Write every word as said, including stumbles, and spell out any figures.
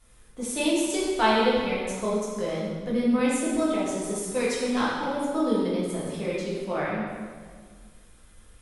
The same stiff-bodied appearance holds good, but in more simple dresses the skirts were not quite as voluminous as heretofore.